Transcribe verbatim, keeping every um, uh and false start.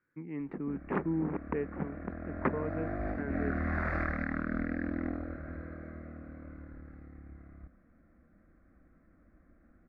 into two bedrooms, a closet and a